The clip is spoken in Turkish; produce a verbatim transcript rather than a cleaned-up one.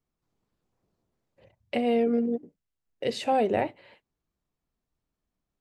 Emm, e, şöyle